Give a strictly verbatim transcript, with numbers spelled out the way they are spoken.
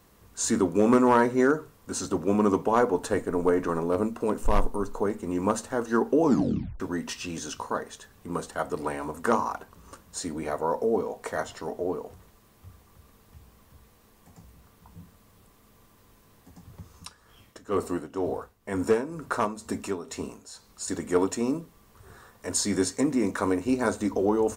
See the woman right here? This is the woman of the Bible taken away during eleven point five earthquake, and you must have your oil to reach Jesus Christ. You must have the Lamb of God. See, we have our oil, castor oil. To go through the door. And then comes the guillotines. See the guillotine? And see this Indian coming, he has the oil